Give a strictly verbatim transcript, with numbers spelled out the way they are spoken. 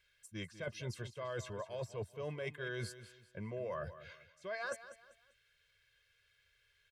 the exceptions for stars who are also filmmakers, and more. So I asked